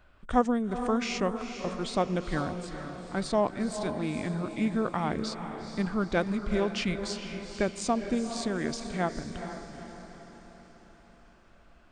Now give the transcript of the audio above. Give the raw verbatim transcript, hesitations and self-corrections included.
Covering the first shock of her sudden appearance, I saw instantly in her eager eyes, in her deadly pale cheeks, that something serious had happened.